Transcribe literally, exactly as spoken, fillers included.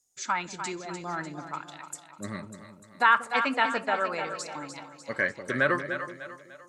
trying to do and learn in the project. Mm-hmm. That's, I think that's a better way to explain it. Okay. The meta